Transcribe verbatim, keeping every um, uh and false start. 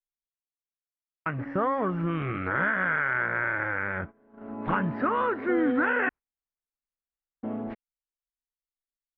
Franzosen, äh. Franzosen, äh.